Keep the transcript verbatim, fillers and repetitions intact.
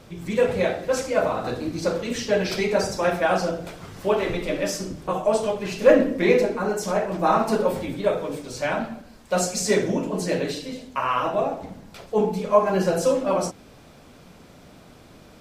Die Wiederkehr Christi erwartet. In dieser Briefstelle steht das zwei Verse vor dem mit dem Essen auch ausdrücklich drin. Betet alle Zeit und wartet auf die Wiederkunft des Herrn. Das ist sehr gut und sehr richtig, aber um die Organisation eures